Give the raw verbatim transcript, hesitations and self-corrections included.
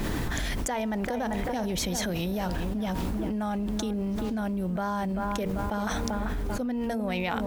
ใจมันก็แบบอยากอยู่เฉยๆอยากอยากนอนกินนอนอยู่บ้านเก็ตปะคือมันเหนื่อยอ่ะ